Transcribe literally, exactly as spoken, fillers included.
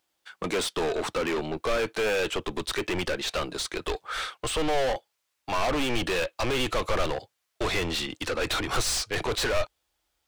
ゲストお二人を迎えてちょっとぶつけてみたりしたんですけど、その、まあ、ある意味でアメリカからのお返事いただいております。えこちら